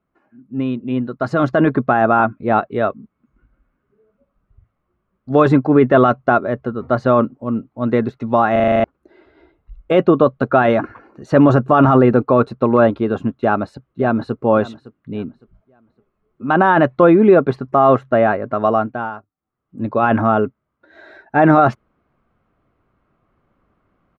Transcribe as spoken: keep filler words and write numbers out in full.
niin, niin tota, se on sitä nykypäivää ja, ja voisin kuvitella, että, että tota, se on, on, on tietysti vaan etu totta kai ja semmoiset vanhan liiton coachit on luojen kiitos nyt jäämässä, jäämässä pois. Jäämässä, niin mä näen, että toi yliopistotausta ja, ja tavallaan tää niin kuin N H L, N H L